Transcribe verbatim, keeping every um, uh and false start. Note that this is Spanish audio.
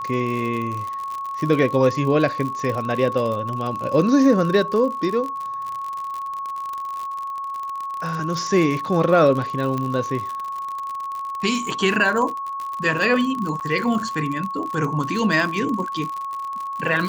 que siento que, como decís vos, la gente se desbandaría todo. No, o no sé si se desbandaría todo, pero... Ah, no sé, es como raro imaginar un mundo así. Sí, es que es raro. De verdad que a mí me gustaría como experimento, pero como te digo, me da miedo porque realmente